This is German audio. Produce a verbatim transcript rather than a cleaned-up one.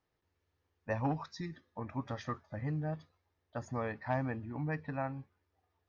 Wer hochzieht und Rutterschluck verhindert, dass neue Keime in die Umwelt gelangen?